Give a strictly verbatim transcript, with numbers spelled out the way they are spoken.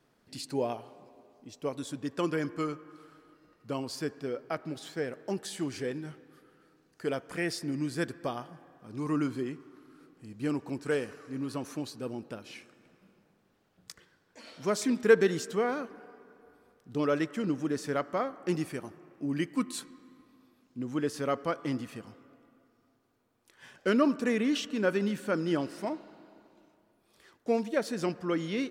Histoire, histoire de se détendre un peu dans cette atmosphère anxiogène, que la presse ne nous aide pas à nous relever, et bien au contraire, elle nous enfonce davantage. Voici une très belle histoire dont la lecture ne vous laissera pas indifférent, ou l'écoute ne vous laissera pas indifférent. Un homme très riche qui n'avait ni femme ni enfant convie à ses employés